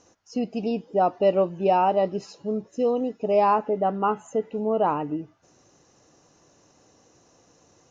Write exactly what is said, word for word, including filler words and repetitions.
Si utilizza per ovviare a disfunzioni create da masse tumorali.